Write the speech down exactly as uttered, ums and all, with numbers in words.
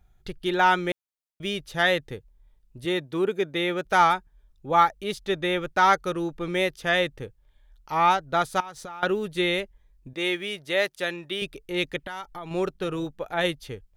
आठ किलामे देवी छथि जे दुर्ग देवता वा इष्टदेवताक रूपमे छथि आ दसाशारु जे देवी जयचण्डीक एकटा अमूर्त रूप अछि।